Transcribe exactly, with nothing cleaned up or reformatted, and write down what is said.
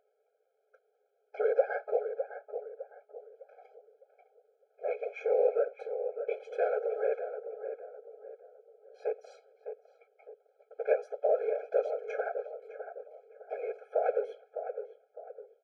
through the hackle, through the hackle, through the hackle, making sure that each turn of the rib sits against the body and doesn't trap any of the fibers, fibers, fibers.